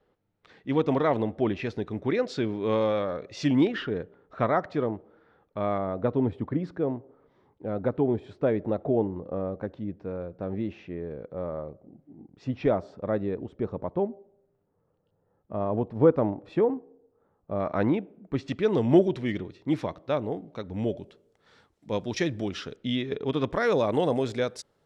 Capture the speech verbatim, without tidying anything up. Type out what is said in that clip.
И в этом равном поле честной конкуренции э, сильнейшие характером, э, готовностью к рискам, э, готовностью ставить на кон э, какие-то там вещи э, сейчас ради успеха потом. Э, вот в этом всем э, они постепенно могут выигрывать. Не факт, да, но как бы могут получать больше. И вот это правило, оно, на мой взгляд,